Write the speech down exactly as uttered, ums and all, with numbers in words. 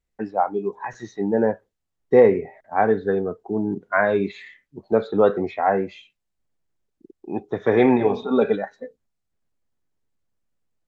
عايز اعمله، حاسس ان انا تايه، عارف زي ما تكون عايش وفي نفس الوقت مش عايش. انت فاهمني؟ وصل لك الاحساس؟